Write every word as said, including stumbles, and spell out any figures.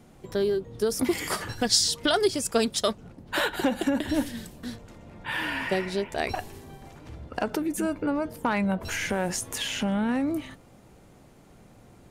To do skutku, aż plony się skończą. Także tak. A tu widzę nawet fajna przestrzeń.